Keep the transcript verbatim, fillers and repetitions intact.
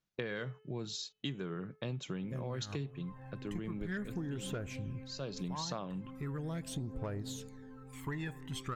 Air was either entering and or escaping at the to rim with a for your session, sizzling sound. A relaxing place, free of distraction.